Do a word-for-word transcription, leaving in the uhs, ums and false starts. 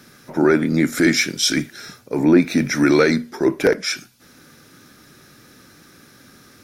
Operating efficiency of leakage relay protection.